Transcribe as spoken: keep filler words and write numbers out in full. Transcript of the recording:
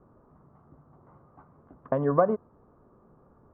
And you're ready